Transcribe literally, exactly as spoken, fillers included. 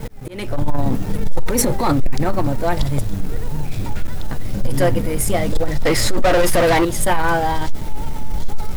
tiene como sus pros y sus contras, ¿no? Como todas las... De... Esto de que te decía, de que bueno, estoy súper desorganizada,